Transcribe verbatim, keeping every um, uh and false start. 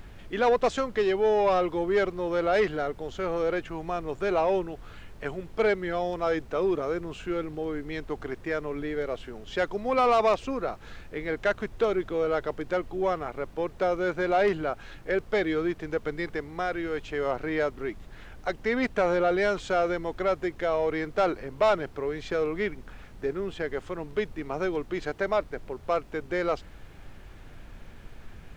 Y la votación que llevó al gobierno de la isla, al Consejo de Derechos Humanos de la ONU, es un premio a una dictadura, denunció el movimiento Cristiano Liberación. Se acumula la basura en el casco histórico de la capital cubana, reporta desde la isla el periodista independiente Mario Echevarría Drick. Activistas de la Alianza Democrática Oriental en Banes, provincia de Holguín, denuncian que fueron víctimas de golpiza este martes por parte de las